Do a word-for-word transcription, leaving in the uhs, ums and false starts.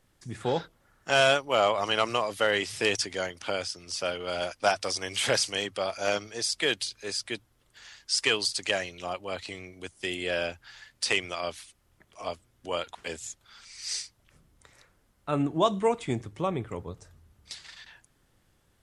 before? Uh, well, I mean, I'm not a very theatre-going person, so uh, that doesn't interest me. But um, it's good. It's good skills to gain, like working with the uh, team that I've I've worked with. And what brought you into Plumbing Robot?